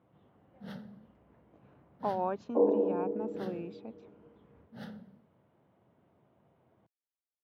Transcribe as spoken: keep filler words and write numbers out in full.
Очень приятно слышать.